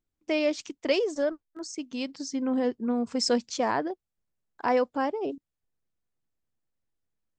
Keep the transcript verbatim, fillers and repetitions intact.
Tentei acho que três anos seguidos e não, re- não fui sorteada. Aí eu parei.